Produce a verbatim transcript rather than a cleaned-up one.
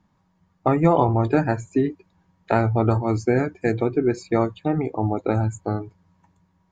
آیا آماده هستید؟ در حال حاضر تعداد بسیار کمی آماده هستند.